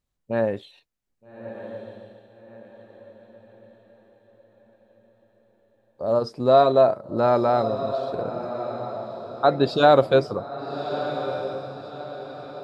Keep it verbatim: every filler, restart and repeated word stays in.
ماشي. خلاص، لا لا لا لا، انا مش محدش يعرف يسرق.